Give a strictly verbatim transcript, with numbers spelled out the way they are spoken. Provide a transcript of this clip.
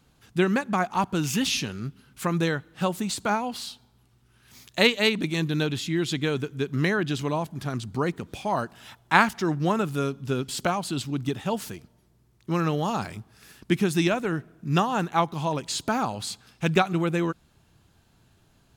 They're met by opposition from their healthy spouse. A A began to notice years ago that, that marriages would oftentimes break apart after one of the, the spouses would get healthy. You want to know why? Because the other non-alcoholic spouse had gotten to where they were